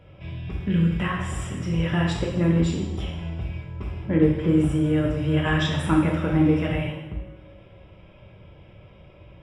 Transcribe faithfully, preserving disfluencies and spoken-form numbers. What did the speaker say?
l'audace du virage technologique, le plaisir du virage à cent quatre-vingts degrés.